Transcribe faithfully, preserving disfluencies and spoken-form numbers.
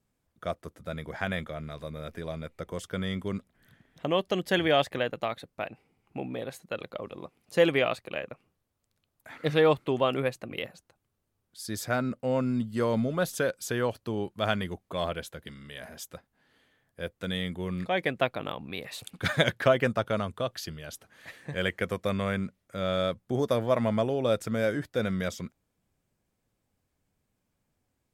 katsoa tätä niin kuin hänen kannaltaan tätä tilannetta, koska niin kuin... Hän on ottanut selviä askeleita taaksepäin mun mielestä tällä kaudella. Selviä askeleita. Ja se johtuu vain yhdestä miehestä. Siis hän on jo, mun mielestä se, se johtuu vähän niin kuin kahdestakin miehestä. Että niin kuin... Kaiken takana on mies. Kaiken takana on kaksi miestä. Eli tota noin, äh, puhutaan varmaan, mä luulen, että se meidän yhteinen mies on